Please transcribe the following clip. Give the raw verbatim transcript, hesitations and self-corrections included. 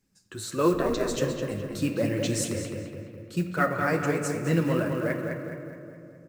to slow digestion and keep energy steady. Keep carbohydrates minimal at breakfast.